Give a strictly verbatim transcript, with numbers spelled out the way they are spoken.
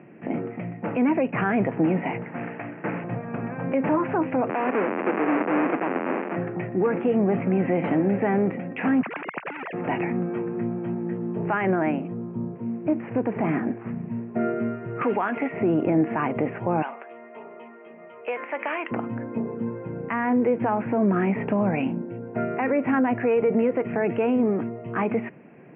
in every kind of music. It's also for audience working with musicians and trying to better. Finally, it's for the fans who want to see inside this world. It's a guidebook, and it's also my story. Every time I created music for a game, I discovered